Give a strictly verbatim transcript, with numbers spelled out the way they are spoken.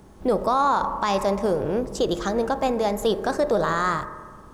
หนูก็ไปจนถึงฉีดอีกครั้งหนึ่งก็เป็นเดือนสิบก็คือตุลา